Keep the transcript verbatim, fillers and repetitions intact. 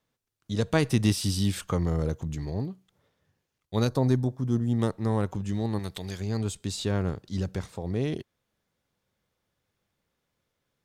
Il n'a pas été décisif comme à la Coupe du Monde. On attendait beaucoup de lui maintenant à la Coupe du Monde. On n'attendait rien de spécial. Il a performé.